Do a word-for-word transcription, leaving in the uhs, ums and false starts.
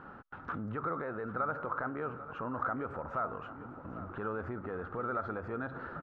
Yo creo que de entrada estos cambios son unos cambios forzados. Quiero decir que después de las elecciones